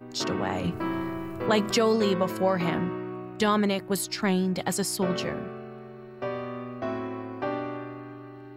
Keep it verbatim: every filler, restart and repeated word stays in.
away. Like Jolie before him, Dominic was trained as a soldier.